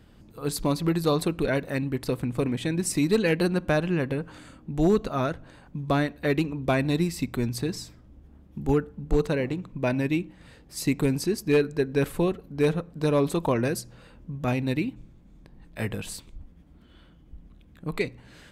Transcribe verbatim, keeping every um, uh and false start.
responsibility is also to add n bits of information. The serial adder and the parallel adder both are bi adding binary sequences. Both both are adding binary sequences. They're, they're therefore they're they're also called as binary adders. Okay.